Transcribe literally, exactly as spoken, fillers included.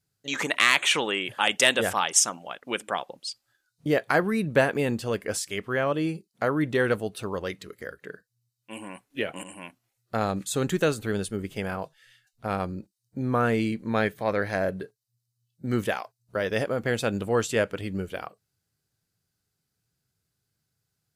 you can actually identify yeah. somewhat with problems. Yeah, I read Batman to like escape reality. I read Daredevil to relate to a character. Mm-hmm. Yeah. Mm-hmm. Um, so in two thousand three, when this movie came out, um, my my father had moved out. Right, they had, my parents hadn't divorced yet, but he'd moved out.